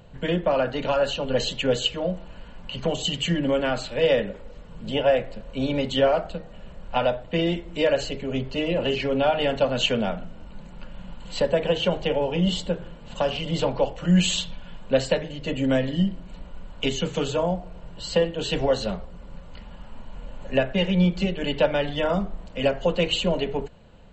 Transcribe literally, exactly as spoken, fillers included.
Par la dégradation de la situation qui constitue une menace réelle, directe et immédiate à la paix et à la sécurité régionale et internationale. Cette agression terroriste fragilise encore plus la stabilité du Mali et, ce faisant, celle de ses voisins. La pérennité de l'État malien et la protection des populations